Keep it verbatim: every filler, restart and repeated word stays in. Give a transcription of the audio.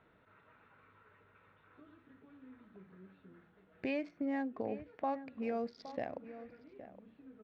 песня go fuck yourself.